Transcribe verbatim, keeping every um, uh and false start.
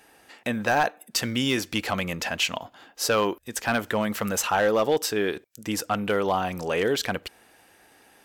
And that, to me, is becoming intentional. So it's kind of going from this higher level to these underlying layers, kind of